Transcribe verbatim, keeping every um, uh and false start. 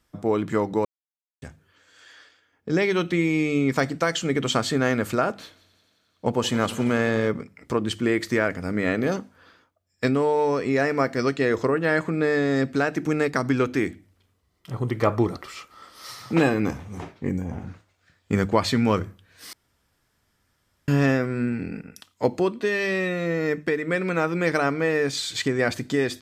πολύ πιο γκολ. Λέγεται ότι θα κοιτάξουν και το σασί να είναι flat, όπως είναι ας πούμε Pro Display εξ ντι αρ κατά μία έννοια, ενώ οι iMac εδώ και χρόνια έχουν πλάτη που είναι καμπυλωτή. Έχουν την καμπούρα τους. Ναι, ναι, ναι. Είναι, είναι κουασιμόδι. Ε, οπότε περιμένουμε να δούμε γραμμές σχεδιαστικές